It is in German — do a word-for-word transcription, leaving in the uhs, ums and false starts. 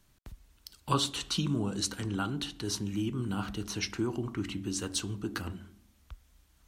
Osttimor ist ein Land, dessen Leben nach der Zerstörung durch die Besetzung begann.